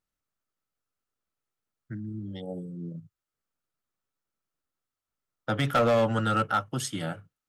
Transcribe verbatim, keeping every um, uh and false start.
Hmm, iya, iya, iya. Tapi kalau menurut aku sih ya,